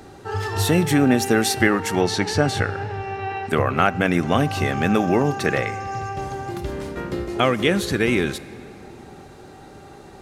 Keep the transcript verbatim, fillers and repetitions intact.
Sejun is their spiritual successor. There are not many like him in the world today. Our guest today is